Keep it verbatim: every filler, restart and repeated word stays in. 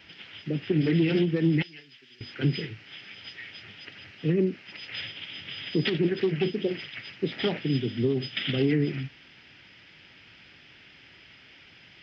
but millions and millions in this country. And it is a little difficult to soften the blow by any